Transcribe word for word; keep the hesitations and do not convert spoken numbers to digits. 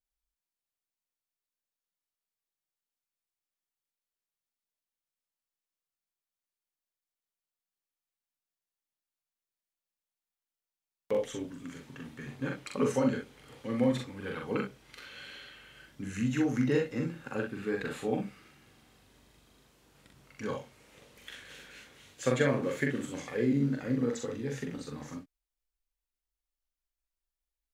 So ne? Hallo Freunde, moin moin, sind wir wieder in der Rolle. Ein Video wieder in altbewährter Form. Ja. Tatjana, da fehlt uns noch ein, ein oder zwei Lieder, fehlen uns da noch von.